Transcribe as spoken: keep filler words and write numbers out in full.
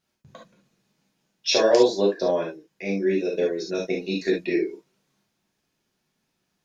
Charles looked on, angry that there was nothing he could do.